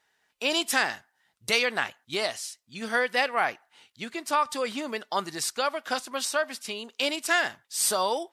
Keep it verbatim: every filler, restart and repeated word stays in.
Anytime, day or night. Yes, you heard that right. You can talk to a human on the Discover customer service team anytime. So,